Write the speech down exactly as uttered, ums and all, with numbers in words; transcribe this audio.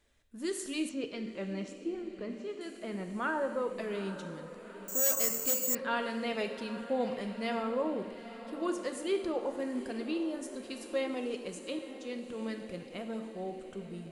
This Lizzie and Ernestine considered an admirable arrangement, for as Captain Allen never came home and never wrote, he was as little of an inconvenience to his family as any gentleman can ever hope to be.